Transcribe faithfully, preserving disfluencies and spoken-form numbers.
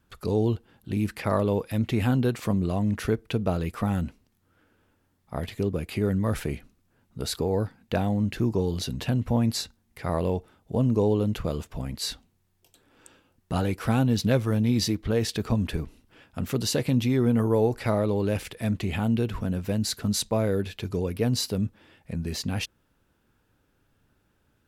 Goal, leave Carlow empty-handed from long trip to Ballycran. Article by Kieran Murphy. The score, Down two goals and ten points, Carlow one goal and twelve points. Ballycran is never an easy place to come to, and for the second year in a row Carlow left empty-handed when events conspired to go against them in this national